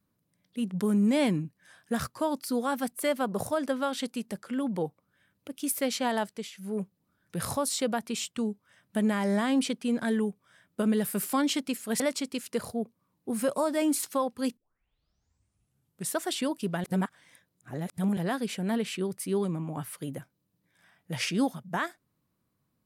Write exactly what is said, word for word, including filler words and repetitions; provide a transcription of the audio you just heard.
להתבונן, לחקור צורה וצבע בכל דבר שתתקלו בו, בכיסא שעליו תשבו, בחוס שבה תשתו, בנעליים שתנעלו, במלפפון שתפרסלת שתפתחו, ובעוד אין ספור פריט. בסוף השיעור קיבלת מה? המוללה הראשונה לשיעור ציור עם המורה פרידה. לשיעור הבא